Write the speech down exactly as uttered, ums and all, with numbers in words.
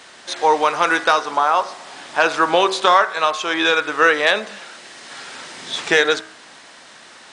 or one hundred thousand miles. Has remote start, and I'll show you that at the very end. Okay, let's